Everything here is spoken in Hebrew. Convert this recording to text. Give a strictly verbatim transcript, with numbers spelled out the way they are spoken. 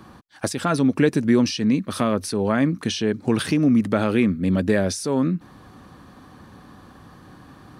השיחה הזו מוקלטת ביום שני, אחר הצהריים, כשהולכים ומתבהרים ממדי האסון.